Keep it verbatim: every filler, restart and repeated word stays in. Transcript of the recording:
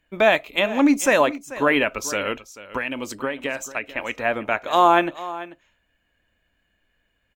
back, and let me say, like, great episode. Brandon was a great guest. I can't wait to have him back on.